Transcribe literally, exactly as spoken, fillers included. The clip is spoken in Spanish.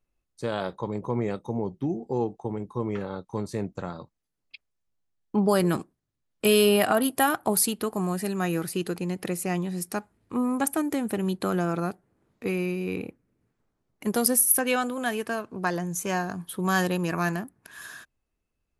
O sea, ¿comen comida como tú o comen comida concentrado? Bueno, eh, ahorita Osito, como es el mayorcito, tiene trece años, está mm, bastante enfermito, la verdad. Eh, entonces está llevando una dieta balanceada, su madre, mi hermana.